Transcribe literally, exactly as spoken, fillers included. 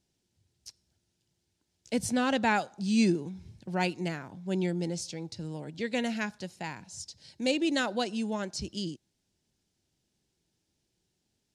it's not about you right now when you're ministering to the Lord. You're going to have to fast. Maybe not what you want to eat.